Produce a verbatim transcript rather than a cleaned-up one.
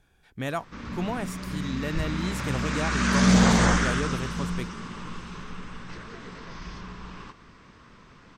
Mais alors, comment est-ce qu'il analyse, quel regard il porte sur la période rétrospective ?